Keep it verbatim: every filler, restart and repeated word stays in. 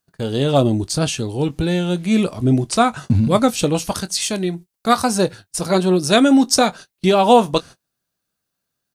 הקריירה הממוצע של רול פלייר רגיל, הממוצע הוא אגב שלוש וחצי שנים. ככה זה, שחקן שלו, זה הממוצע, כי הרוב...